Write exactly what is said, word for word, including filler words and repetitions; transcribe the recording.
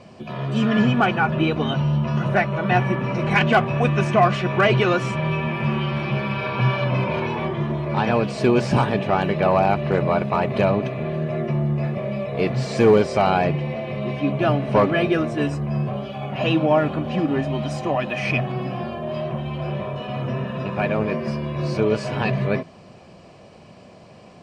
Even he might not be able to perfect the method to catch up with the Starship Regulus. I know it's suicide trying to go after it, but if I don't, it's suicide. If you don't, for the Regulus's haywire computers will destroy the ship. If I don't, it's suicide for the